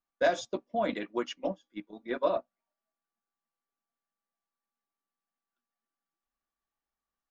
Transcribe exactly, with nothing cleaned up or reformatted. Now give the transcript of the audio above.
That's the point at which most people give up.